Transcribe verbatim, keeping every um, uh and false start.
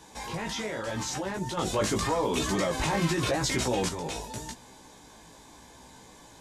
Catch air and slam dunk like the pros with our patented basketball goal.